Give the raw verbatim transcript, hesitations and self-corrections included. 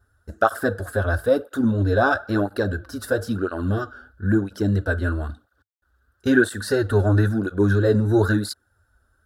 C'est parfait pour faire la fête, tout le monde est là, et en cas de petite fatigue le lendemain, le week-end n'est pas bien loin. Et le succès est au rendez-vous, le Beaujolais nouveau réussit.